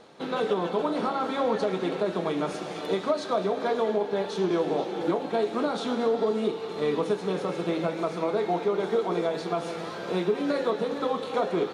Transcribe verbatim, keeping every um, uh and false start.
ライトとともに花火を打ち上げていきたいと思います。えー、詳しくはよんかいの表終了後、よんかい裏終了後に、えー、ご説明させていただきますのでご協力お願いします。えー、グリーンライト点灯企画